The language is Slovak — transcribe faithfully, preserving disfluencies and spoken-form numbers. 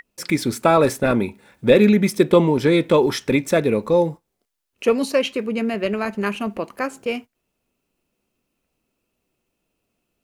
sú stále s nami. Verili by ste tomu, že je to už tridsať rokov? Čomu sa ešte budeme venovať v našom podcaste?